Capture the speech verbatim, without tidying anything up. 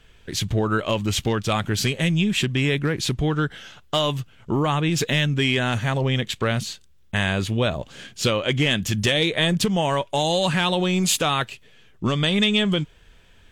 Supporter of the Sportsocracy, and you should be a great supporter of Robbie's and the uh, Halloween Express as well. So again, today and tomorrow, all Halloween stock remaining inventory